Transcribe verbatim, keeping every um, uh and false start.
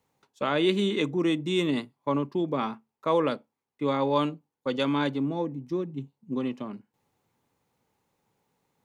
so a yehi e gure diine hono Touba, Kaolack, Tiwawon ko jamaji mawɗi joɗɗi ngoni toon.